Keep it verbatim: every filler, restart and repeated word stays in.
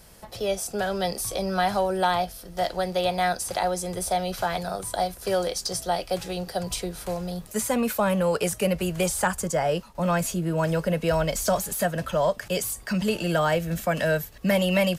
happiest moments in my whole life, that when they announced that I was in the semi-finals, I feel it's just like a dream come true for me. The semi-final is going to be this Saturday on I T V one. You're going to be on. It starts at seven o'clock. It's completely live in front of many, many